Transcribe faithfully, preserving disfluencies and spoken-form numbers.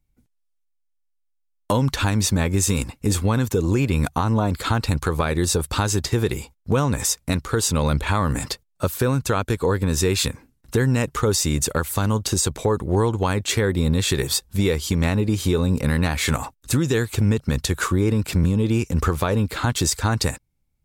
Om Times Magazine is one of the leading online content providers of positivity, wellness, and personal empowerment. A philanthropic organization, their net proceeds are funneled to support worldwide charity initiatives via Humanity Healing International. Through their commitment to creating community and providing conscious content,